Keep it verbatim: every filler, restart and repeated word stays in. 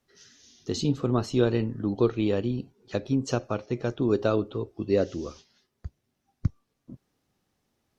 Desinformazioaren lugorriari jakintza partekatu eta auto-kudeatua.